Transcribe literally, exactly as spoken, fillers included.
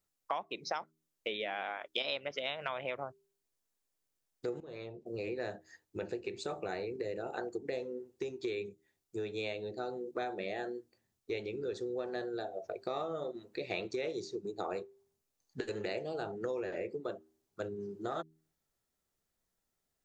có kiểm soát thì uh, trẻ em nó sẽ noi theo thôi. Đúng rồi em, cũng nghĩ là mình phải kiểm soát lại vấn đề đó. Anh cũng đang tuyên truyền người nhà, người thân, ba mẹ anh và những người xung quanh anh là phải có một cái hạn chế về sử dụng điện thoại, đừng để nó làm nô lệ của mình. Mình nó